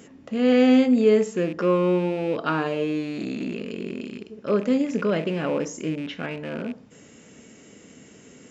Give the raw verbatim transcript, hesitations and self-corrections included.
ten years ago I oh ten years ago I think I was in China